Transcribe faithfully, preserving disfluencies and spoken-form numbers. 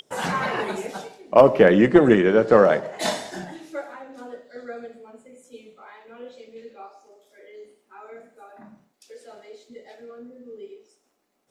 Okay, you can read it. That's all right. For I am not, or Romans one sixteen, for I am not ashamed of the gospel, for it is the power of God for salvation to everyone who believes,